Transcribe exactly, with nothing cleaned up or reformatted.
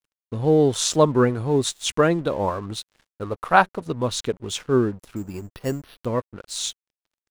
The whole slumbering host sprang to arms, and the crack of the musket was heard through the intense darkness.